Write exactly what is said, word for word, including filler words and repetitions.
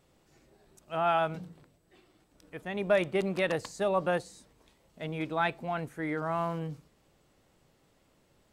Um, if anybody didn't get a syllabus and you'd like one for your own